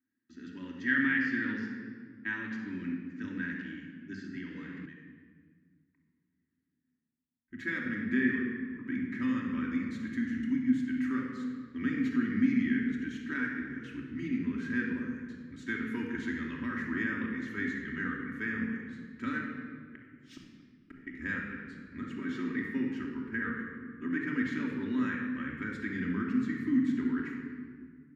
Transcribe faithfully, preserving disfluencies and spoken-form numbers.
as well. Jeremiah Sills, Alex Boone, Phil Mackey. This is the O-line committee. It's happening daily. We're being conned by the institutions we used to trust. The mainstream media is distracting us with meaningless headlines instead of focusing on the harsh realities facing American families. Time it happens, and that's why so many folks are preparing. They're becoming self-reliant by investing in emergency food storage